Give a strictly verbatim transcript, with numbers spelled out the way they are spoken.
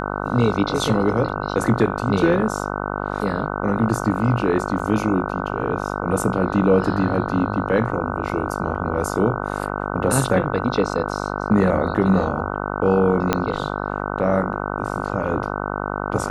Nee, V J. Hast du schon mal gehört? Es gibt ja D Js. Nee. Ja. Und dann gibt es die V Js, die Visual D Js. Und das sind halt die Leute, die halt die, die Background-Visuals machen, weißt du? Und das ah, ist da, bei D J-Sets. Ja, genau. Und okay. Da ist es halt, das